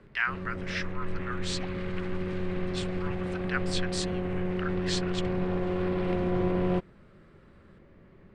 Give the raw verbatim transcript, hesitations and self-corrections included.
Down by the shore of the North Sea, this world with the depths had seemed darkly sinister.